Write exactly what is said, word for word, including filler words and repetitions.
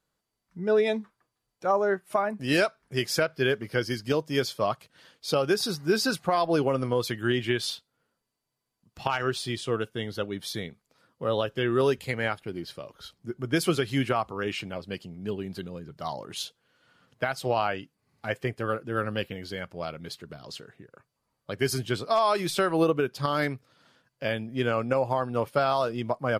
million dollar fine? Yep. He accepted it because he's guilty as fuck. So this is this is probably one of the most egregious piracy sort of things that we've seen, where like they really came after these folks. But this was a huge operation that was making millions and millions of dollars. That's why I think they're they're going to make an example out of Mister Bowser here. Like this is just, oh, you serve a little bit of time and, you know, no harm, no foul. You might